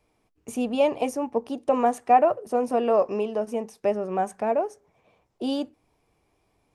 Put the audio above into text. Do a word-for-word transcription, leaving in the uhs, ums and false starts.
Si bien es un poquito más caro, son solo mil doscientos pesos más caros y